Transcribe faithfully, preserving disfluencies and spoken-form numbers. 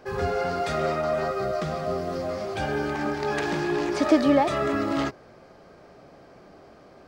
C'était du lait ?